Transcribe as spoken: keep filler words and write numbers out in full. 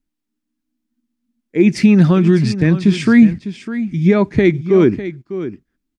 eighteen hundreds dentistry? dentistry? Yeah, okay, good. Yeah, okay, good.